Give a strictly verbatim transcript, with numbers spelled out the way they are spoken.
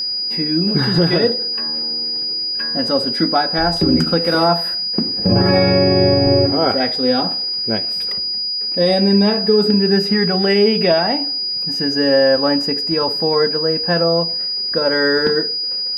two, which is good. That's also true bypass, so when you click it off, ah, it's actually off. Nice. And then that goes into this here delay guy. This is a Line six D L four delay pedal. Got our